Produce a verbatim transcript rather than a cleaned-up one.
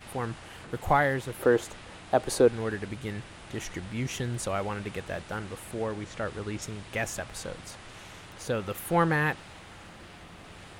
platform requires a first episode in order to begin distribution, so I wanted to get that done before we start releasing guest episodes. So the format